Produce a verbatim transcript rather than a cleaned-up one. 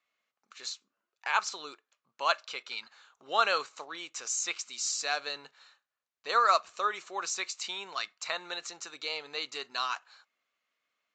just absolute butt kicking. one oh three to sixty-seven. They were up thirty-four to sixteen like ten minutes into the game, and they did not